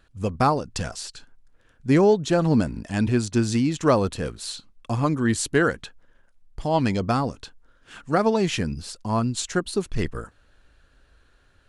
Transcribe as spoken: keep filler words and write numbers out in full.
The Ballot Test. The Old Gentleman and His Diseased Relatives. A Hungry Spirit. Palming a Ballot. Revelations on Strips of Paper.